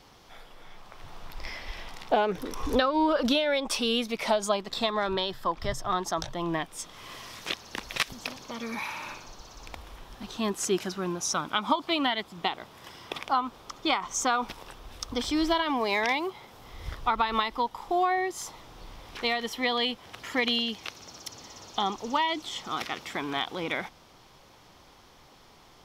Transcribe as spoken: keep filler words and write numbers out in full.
Um, no guarantees, because like the camera may focus on something that's, is that better? I can't see because we're in the sun. I'm hoping that it's better. Um, yeah, so the shoes that I'm wearing are by Michael Kors. They are this really pretty um, wedge. Oh, I gotta trim that later.